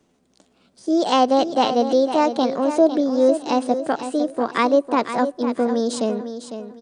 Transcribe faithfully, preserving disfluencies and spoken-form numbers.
He added that the data can also be used as a proxy for other types of information.